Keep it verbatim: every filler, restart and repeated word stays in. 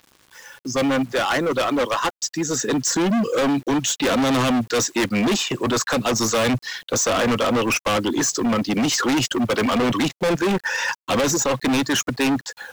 sondern der eine oder andere hat dieses Enzym ähm, und die anderen haben das eben nicht. Und es kann also sein, dass der ein oder andere Spargel isst und man die nicht riecht und bei dem anderen riecht man sie. Aber es ist auch genetisch bedingt